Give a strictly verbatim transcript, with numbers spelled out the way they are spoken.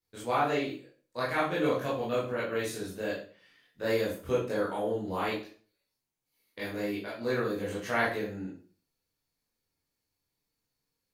Is why they like, I've been to a couple no prep races that they have put their own light and they uh, literally, there's a track in